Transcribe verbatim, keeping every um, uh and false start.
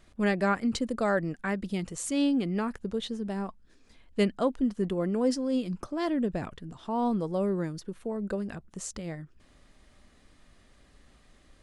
When I got into the garden, I began to sing and knock the bushes about, then opened the door noisily and clattered about in the hall and the lower rooms before going up the stair.